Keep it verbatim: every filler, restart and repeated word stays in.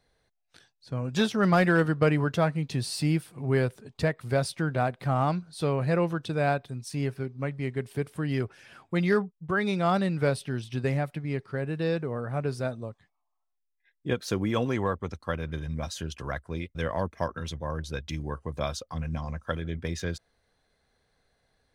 So just a reminder, everybody, we're talking to Sif with techvestor dot com. So head over to that and see if it might be a good fit for you. When you're bringing on investors, do they have to be accredited, or how does that look? Yep. So we only work with accredited investors directly. There are partners of ours that do work with us on a non-accredited basis.